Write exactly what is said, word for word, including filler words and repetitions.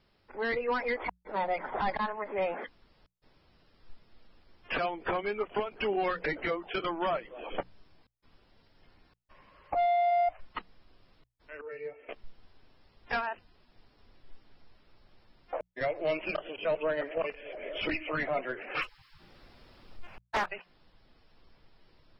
Where do you want your test medics? I got them with me. Tell them come in the front door and go to the right. Hey, radio. Go ahead. We got one citizen sheltering in place, Suite three hundred. Copy.